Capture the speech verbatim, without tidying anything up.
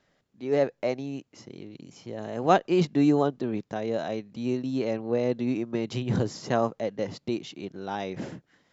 do you have any savings ya at what age do you want to retire ideally and where do you imagine yourself at that stage in life